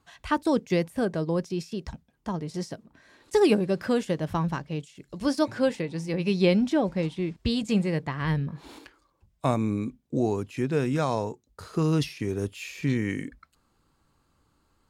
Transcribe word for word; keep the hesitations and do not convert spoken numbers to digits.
他做决策的逻辑系统到底是什么。这个有一个科学的方法可以去，不是说科学，就是有一个研究可以去逼近这个答案吗？嗯，我觉得要科学的去